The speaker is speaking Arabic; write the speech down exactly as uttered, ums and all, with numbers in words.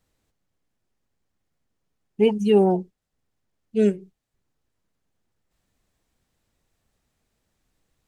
فيديو. مم.